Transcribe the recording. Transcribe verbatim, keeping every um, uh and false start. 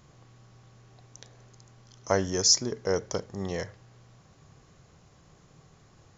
а если это не